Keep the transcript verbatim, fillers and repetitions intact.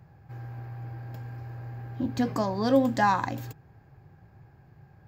He took a little dive.